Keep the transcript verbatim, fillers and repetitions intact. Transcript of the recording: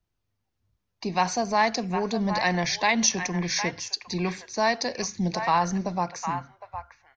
Die Wasserseite wurde mit einer Steinschüttung geschützt, die Luftseite ist mit Rasen bewachsen.